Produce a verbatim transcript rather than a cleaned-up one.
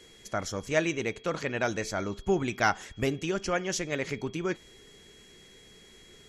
Bienestar Social y director general de Salud Pública, veintiocho años en el Ejecutivo